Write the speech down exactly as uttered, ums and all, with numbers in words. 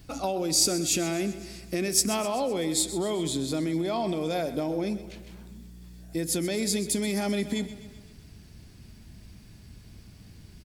always sunshine, and it's not always roses. I mean, we all know that, don't we? It's amazing to me how many people